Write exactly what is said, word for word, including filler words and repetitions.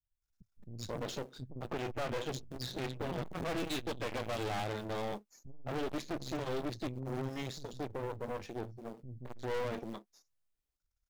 Adesso a quell'età adesso si riescono a fare in discoteca a ballare, no? Avevo visto il film, avevo visto i Goonies, non so se lo conosci quel film, ma